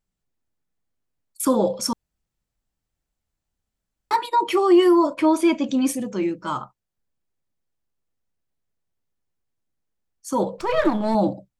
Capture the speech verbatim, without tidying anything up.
そう、そう。波の共有を強制的にするというか、そう。というのも、